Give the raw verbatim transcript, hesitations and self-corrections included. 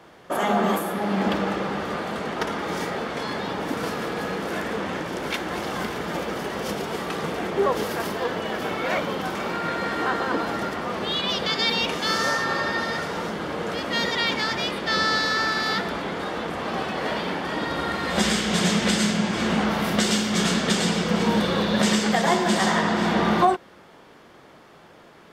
ございます。